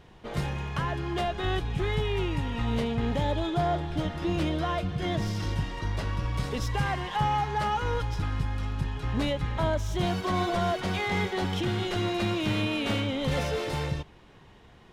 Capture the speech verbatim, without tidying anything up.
I never dreamed that a love could be like this. It started all out with a simple hug and a kiss.